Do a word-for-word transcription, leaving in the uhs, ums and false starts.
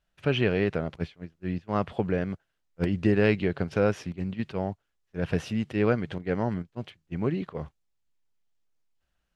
C'est pas géré, t'as l'impression. Ils, ils ont un problème. Euh, ils délèguent comme ça, c'est- ils gagnent du temps. C'est la facilité. Ouais, mais ton gamin, en même temps, tu le démolis, quoi.